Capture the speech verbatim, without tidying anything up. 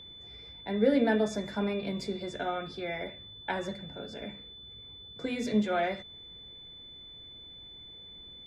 and really Mendelssohn coming into his own here as a composer. Please enjoy.